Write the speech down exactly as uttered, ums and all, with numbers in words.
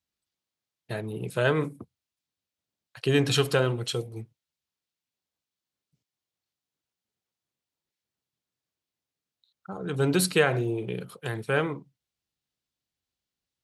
يعني فاهم. اكيد انت شفت يعني الماتشات دي. آه، ليفاندوسكي يعني يعني فاهم.